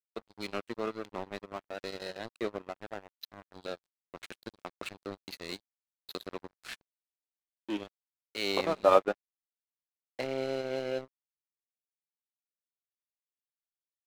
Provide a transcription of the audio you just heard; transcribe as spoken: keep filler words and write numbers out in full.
di cui non ricordo il nome, devo andare anche io con la mia ragazza al concerto di Marco centoventisei, non so se lo conosci. Sì. E, come andate? E...